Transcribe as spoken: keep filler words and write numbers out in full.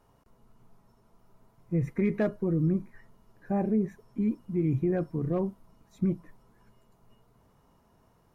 Escrita por Mick Garris y dirigida por Rob Schmidt.